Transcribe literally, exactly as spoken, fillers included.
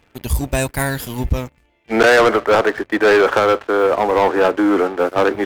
Wordt de groep bij elkaar geroepen? Nee, maar dat had ik het idee, dat gaat het uh, anderhalf jaar duren. Daar had ik niet